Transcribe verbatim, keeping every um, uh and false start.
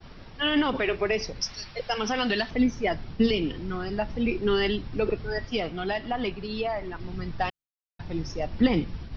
No, no, no, pero por eso, est- estamos hablando de la felicidad plena, no de la feli- no de lo que tú decías, no la, la alegría, la momentánea, la felicidad plena.